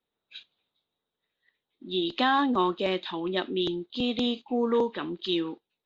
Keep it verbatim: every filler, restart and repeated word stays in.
而家我嘅肚入面嘰哩咕嚕咁叫